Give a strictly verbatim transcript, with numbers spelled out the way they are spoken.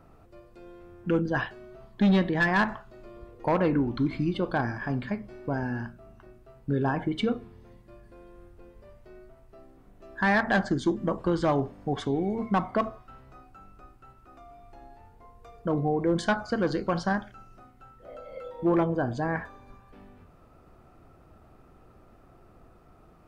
đơn giản. Tuy nhiên thì Hiace có đầy đủ túi khí cho cả hành khách và người lái phía trước. Hiace đang sử dụng động cơ dầu hộp số năm cấp. Đồng hồ đơn sắc rất là dễ quan sát. Vô lăng giãn ra.